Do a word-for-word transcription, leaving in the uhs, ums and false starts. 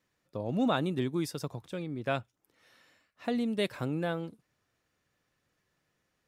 너무 많이 늘고 있어서 걱정입니다. 한림대 강남